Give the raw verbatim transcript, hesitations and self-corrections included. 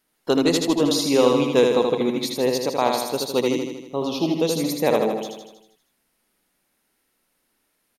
També es potencia el mite que el periodista és capaç d'esclarir els assumptes més tèrbols.